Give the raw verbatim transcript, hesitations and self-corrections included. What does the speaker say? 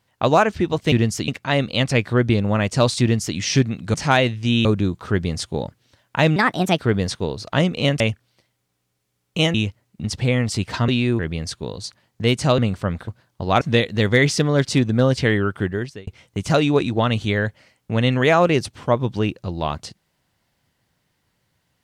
A lot of people think students that think I am anti-Caribbean when I tell students that you shouldn't go anti the go to Caribbean school. I am not anti-Caribbean schools. I am anti anti parents who come to you Caribbean schools. They tell me from a lot of they're they're very similar to the military recruiters. They they tell you what you want to hear, when in reality it's probably a lot.